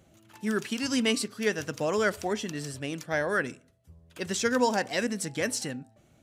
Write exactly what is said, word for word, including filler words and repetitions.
He repeatedly makes it clear that the Baudelaire fortune is his main priority. If the Sugar Bowl had evidence against him,